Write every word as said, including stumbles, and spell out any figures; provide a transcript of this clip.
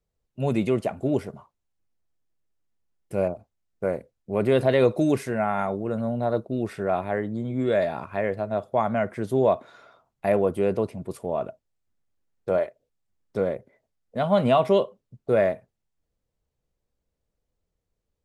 目的就是讲故事嘛。对对，我觉得他这个故事啊，无论从他的故事啊，还是音乐呀、还是他的画面制作，哎，我觉得都挺不错的。对对，然后你要说对